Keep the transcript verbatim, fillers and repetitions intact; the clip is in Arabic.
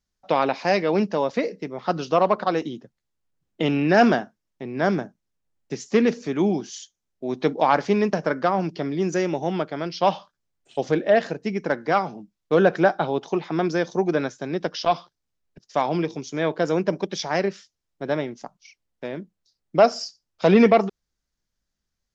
على حاجه وانت وافقت يبقى محدش ضربك على ايدك. انما انما تستلف فلوس وتبقوا عارفين ان انت هترجعهم كاملين زي ما هم كمان شهر، وفي الاخر تيجي ترجعهم يقول لك لا هو دخول الحمام زي خروج، ده انا استنيتك شهر تدفعهم لي خمسمية وكذا وانت ما كنتش عارف، ما ده ما ينفعش. فاهم؟ بس خليني برضو